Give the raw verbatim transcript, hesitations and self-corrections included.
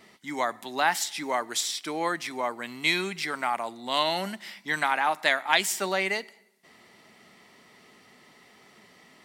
You are blessed, you are restored, you are renewed, you're not alone, you're not out there isolated.